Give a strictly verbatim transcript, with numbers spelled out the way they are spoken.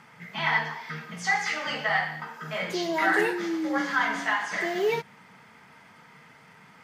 And it starts to relieve that itch four times faster.